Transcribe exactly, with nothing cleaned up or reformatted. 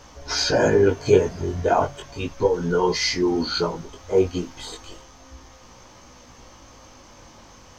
Wszelkie wydatki ponosił rząd egipski.